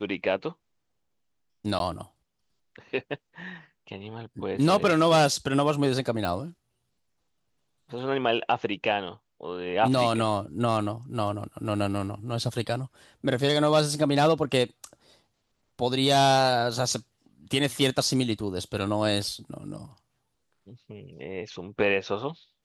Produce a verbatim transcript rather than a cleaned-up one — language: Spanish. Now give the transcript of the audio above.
Suricato. No, no. ¿Qué animal puede No, ser pero no este? vas, pero no vas muy desencaminado, ¿eh? Es un animal africano o de No, África. no, no, no, no, no, no, no, no, no, no es africano. Me refiero a que no vas desencaminado porque podría, o sea, se- tiene ciertas similitudes, pero no es, no, no. Ujú, es un perezoso.